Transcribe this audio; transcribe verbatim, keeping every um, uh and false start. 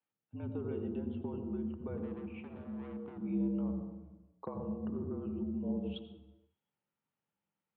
Another residence was built by the Russian envoy to Vienna, Count Razumov.